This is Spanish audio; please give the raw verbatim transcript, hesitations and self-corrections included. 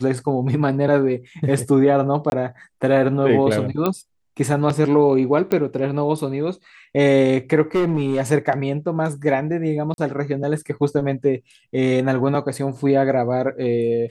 es como mi manera de estudiar, ¿no? Para traer Sí, nuevos claro. sonidos. Quizá no hacerlo igual, pero traer nuevos sonidos. Eh, creo que mi acercamiento más grande, digamos, al regional es que justamente eh, en alguna ocasión fui a grabar. eh,